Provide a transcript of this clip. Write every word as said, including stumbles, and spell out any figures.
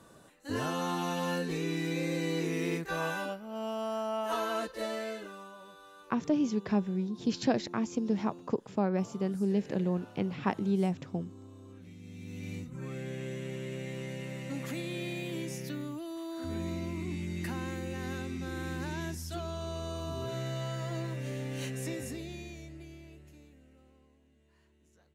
After his recovery, his church asked him to help cook for a resident who lived alone and hardly left home.